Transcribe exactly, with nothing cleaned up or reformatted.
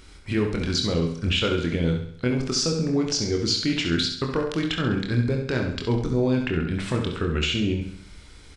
He opened his mouth and shut it again, and with a sudden wincing of his features, abruptly turned and bent down to open the lantern in front of her machine.